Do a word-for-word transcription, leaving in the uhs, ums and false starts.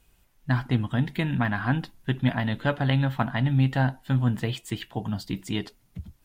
Nach dem Röntgen meiner Hand wird mir eine Körperlänge von einem Meter fünfundsechzig prognostiziert.